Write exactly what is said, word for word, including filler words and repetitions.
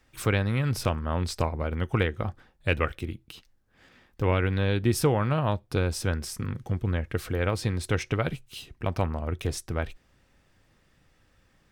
foreningen sammen med hans daværende kollega Edvard Grieg. Det var under disse årene at Svendsen komponerte flere av sine største verk, blant annet orkesterverk.